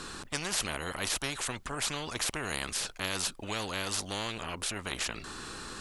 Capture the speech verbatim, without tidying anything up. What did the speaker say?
In this matter I spake from personal experience as well as long observation.